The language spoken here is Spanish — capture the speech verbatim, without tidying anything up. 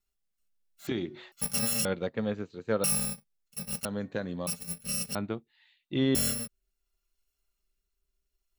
Sí, la verdad que me desestresé ahora, totalmente animado. Y